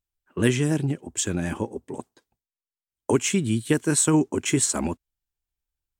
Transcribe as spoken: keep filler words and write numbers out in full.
ležérně opřeného o plot. Oči dítěte jsou oči samotné.